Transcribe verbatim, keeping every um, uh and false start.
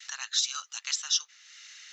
interacció d'aquesta substància.